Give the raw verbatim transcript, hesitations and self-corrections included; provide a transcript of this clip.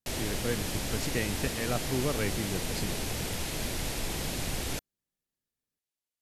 il credito del Presidente e l'approval rating del Presidente.